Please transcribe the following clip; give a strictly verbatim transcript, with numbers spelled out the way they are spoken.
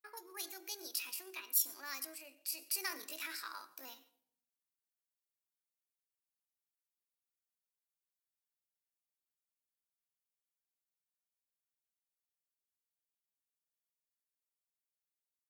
他会不会就跟你产生感情了？就是知知道你对他好，对。